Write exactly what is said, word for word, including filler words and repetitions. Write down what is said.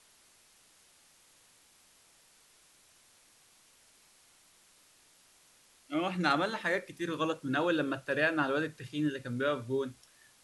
اه احنا عملنا حاجات كتير غلط من اول لما اتريقنا على الواد التخين اللي كان بيقف جون.